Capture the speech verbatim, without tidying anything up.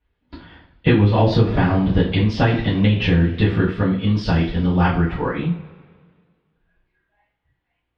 It was also found that insight in nature differed from insight in the laboratory.